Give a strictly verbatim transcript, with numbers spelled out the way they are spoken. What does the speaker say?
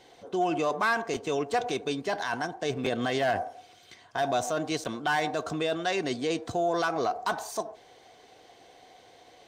tuôn vô ban cái chôl chất cái pin chất à năng tây miền này à ai bà sân chỉ sầm đai tao miền đây này dây thô lăng là ắt sốc